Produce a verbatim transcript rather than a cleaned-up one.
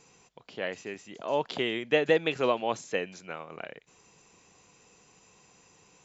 Okay, I see I see okay that that makes a lot more sense now like